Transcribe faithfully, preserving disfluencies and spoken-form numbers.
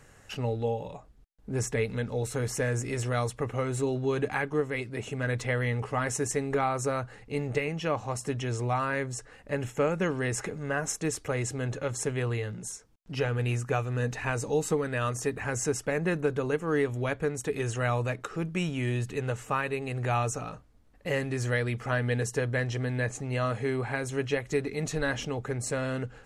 international law. The statement also says Israel's proposal would aggravate the humanitarian crisis in Gaza, endanger hostages' lives, and further risk mass displacement of civilians. Germany's government has also announced it has suspended the delivery of weapons to Israel that could be used in the fighting in Gaza. And Israeli Prime Minister Benjamin Netanyahu has rejected international concern